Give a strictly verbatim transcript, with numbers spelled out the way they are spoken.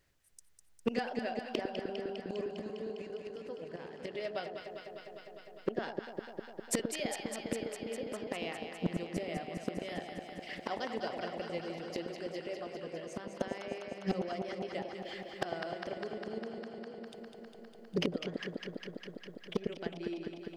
Enggak enggak yang buru-buru gitu gitu tuh enggak. Jadi emang enggak. Jadi ya hampir mirip kayak di Jogja ya, maksudnya aku kan juga pernah kerja di Jogja juga, jadi emang benar-benar santai, hawanya tidak uh, terburu-buru begitu kehidupan di